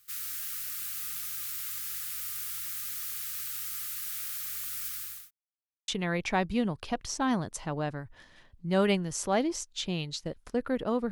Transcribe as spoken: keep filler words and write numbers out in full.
The Revolutionary Tribunal kept silence, however, noting the slightest change that flickered over